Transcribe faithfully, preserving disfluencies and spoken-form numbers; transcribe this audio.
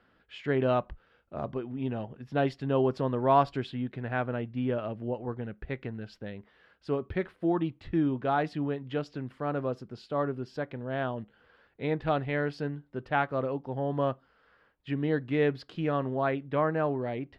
straight up. Uh, but, you know, it's nice to know what's on the roster so you can have an idea of what we're going to pick in this thing. So at pick forty-two, guys who went just in front of us at the start of the second round, Anton Harrison, the tackle out of Oklahoma, Jahmyr Gibbs, Keon White, Darnell Wright,